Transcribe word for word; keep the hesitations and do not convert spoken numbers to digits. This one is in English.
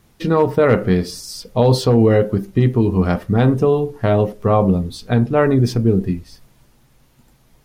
Occupational therapists also work with people who have mental health problems and learning disabilities.